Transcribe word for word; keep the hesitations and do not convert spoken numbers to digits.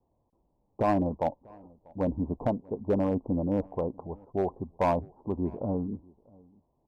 Dinobots, when his attempts at generating an earthquake were thwarted by Sludge's own.